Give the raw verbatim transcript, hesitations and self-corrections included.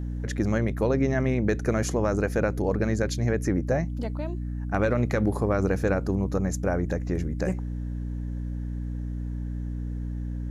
S mojimi kolegyňami Betka Nojšlová z referátu organizačných vecí, vitaj. Ďakujem. A Veronika Buchová z referátu vnútornej správy, taktiež vitaj.